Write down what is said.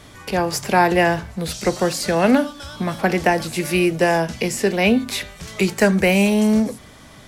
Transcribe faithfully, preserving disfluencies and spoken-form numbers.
que a Austrália nos proporciona, uma qualidade de vida excelente e também